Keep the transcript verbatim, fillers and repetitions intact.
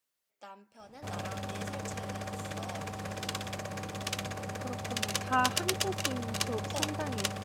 남편은 나랑 네 살 차이가 났어. 그렇구나. 다 한국인 쪽 어, 상당히.